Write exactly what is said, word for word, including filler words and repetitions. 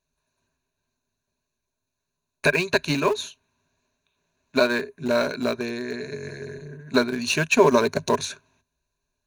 ¿treinta kilos? ¿La de, la, la de, la de dieciocho o la de catorce?